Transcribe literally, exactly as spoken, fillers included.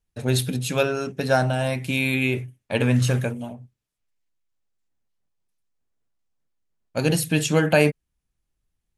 कोई स्पिरिचुअल पे जाना है कि एडवेंचर करना है? अगर स्पिरिचुअल टाइप